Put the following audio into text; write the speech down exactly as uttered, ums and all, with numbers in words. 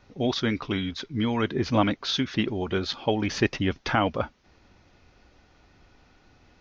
also includes Murid Islamic Sufi order's holy city of Tauba.